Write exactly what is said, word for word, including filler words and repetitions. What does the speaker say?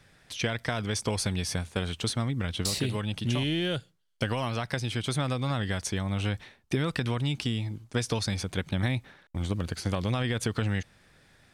Čiarka dvestoosemdesiat, teda, že čo si mám vybrať, že veľké si. dvorníky čo? Yeah. Tak volám zákazníčku, čo si mám dať do navigácie, ono, že tie veľké dvorníky dvestoosemdesiat trepnem, hej? No, dobre, tak som dal do navigácie, ukáž mi